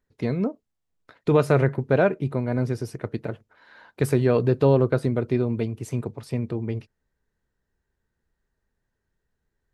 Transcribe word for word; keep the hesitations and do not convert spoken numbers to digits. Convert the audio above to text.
¿entiendo? Tú vas a recuperar y con ganancias ese capital. Qué sé yo, de todo lo que has invertido, un veinticinco por ciento, un veinte.